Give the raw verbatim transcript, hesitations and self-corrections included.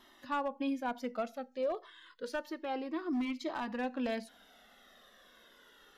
आप अपने हिसाब से कर सकते हो। तो सबसे पहले ना मिर्च, अदरक, लहसुन